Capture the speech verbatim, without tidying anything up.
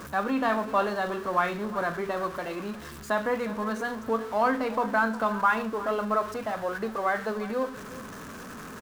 every type of college I will provide you for every type of category separate information for all type of branch combined total number of seat I have already provided the video.